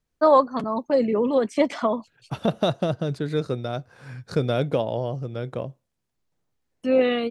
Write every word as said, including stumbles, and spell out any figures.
那我可能会流落街头。就是很难很难搞啊，很难搞。对。